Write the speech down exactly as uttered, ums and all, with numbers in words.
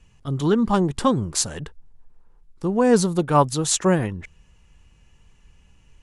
And Limpang Tung said, "The ways of the gods are strange.